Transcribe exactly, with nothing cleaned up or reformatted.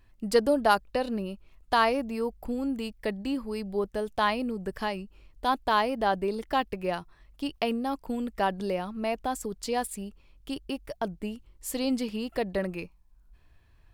ਜਦੋਂ ਡਾਕਟਰ ਨੇ ਤਾਏ ਦਿਓ ਖੂਨ ਦੀ ਕੱਢੀ ਹੋਈ ਬੋਤਲ ਤਾਏ ਨੂੰ ਦਿਖਾਈ ਤਾਂ ਤਾਏ ਦਾ ਦਿਲ ਘਟ ਗਿਆ ਕੀ ਏਨਾ ਖੂਨ ਕੱਢ ਲਿਆ ਮੈਂ ਤਾਂ ਸੋਚਿਆ ਸੀ ਕੀ ਇਕ ਅੱਧੀ ਸਰਿੰਜ ਹੀ ਕੱਢਣਗੇ.